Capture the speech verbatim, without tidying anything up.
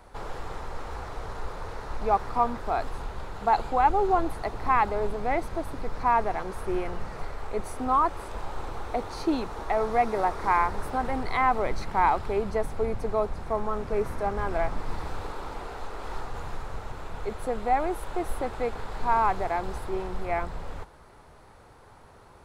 your comfort. But whoever wants a car, there is a very specific car that I'm seeing. It's not a cheap, a regular car. It's not an average car, okay, just for you to go to, from one place to another. It's a very specific car that I'm seeing here.